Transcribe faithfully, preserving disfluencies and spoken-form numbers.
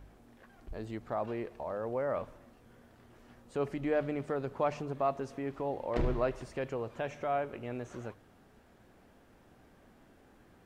as you probably are aware of. So if you do have any further questions about this vehicle or would like to schedule a test drive, again, this is a